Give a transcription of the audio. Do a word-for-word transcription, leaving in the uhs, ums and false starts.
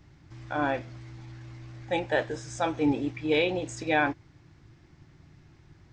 I think that this is something the E P A needs to get on